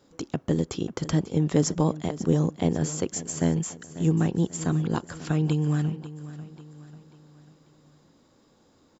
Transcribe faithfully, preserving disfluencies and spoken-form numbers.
the ability to turn invisible at will and a sixth sense, you might need some luck finding one.